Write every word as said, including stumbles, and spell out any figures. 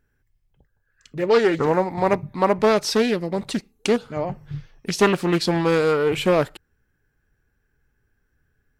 Det var ju... Man har, man, har, man har börjat säga vad man tycker. Ja. Istället för liksom uh, köka.